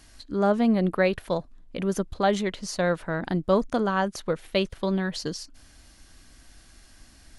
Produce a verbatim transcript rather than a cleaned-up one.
Loving and grateful, it was a pleasure to serve her, and both the lads were faithful nurses.